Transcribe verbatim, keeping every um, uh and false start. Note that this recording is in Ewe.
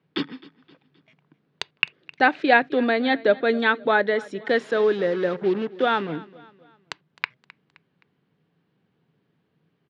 Tafiatome nye teƒe nyakpɔ aɖe si ke sewo le le Honutoa me.